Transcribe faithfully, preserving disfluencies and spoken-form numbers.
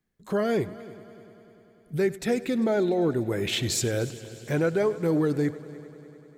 crying. "They've taken my Lord away," she said, "and I don't know where they've